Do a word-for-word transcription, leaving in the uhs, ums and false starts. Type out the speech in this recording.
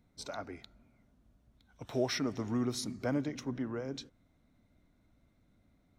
Abbey. A portion of the Rule of Saint Benedict would be read,